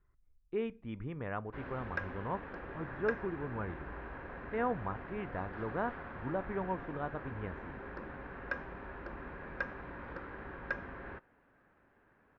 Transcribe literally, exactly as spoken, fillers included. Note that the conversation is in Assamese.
এই টিভি মেৰামতি কৰা মানুহজনক সহ্যই কৰিব নোৱাৰিলোঁ। তেওঁ মাটিৰ দাগ লগা গোলাপী ৰঙৰ চোলা এটা পিন্ধি আছিল।